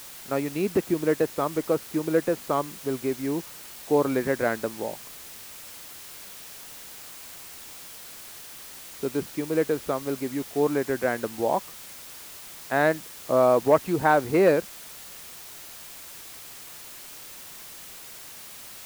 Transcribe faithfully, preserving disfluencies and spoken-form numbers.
Now you need the cumulative sum because cumulative sum will give you correlated random walk. So this cumulative sum will give you correlated random walk. And uh, what you have here